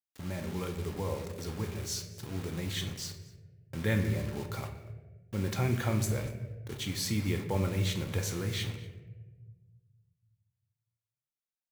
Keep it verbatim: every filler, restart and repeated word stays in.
for men all over the world as a witness to all the nations. And then the end will come. When the time comes then, that you see the abomination of desolation,